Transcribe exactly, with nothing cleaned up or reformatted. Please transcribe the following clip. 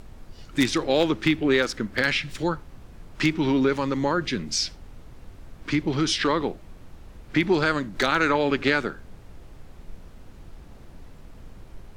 These are all the people he has compassion for. People who live on the margins. People who struggle. People who haven't got it all together.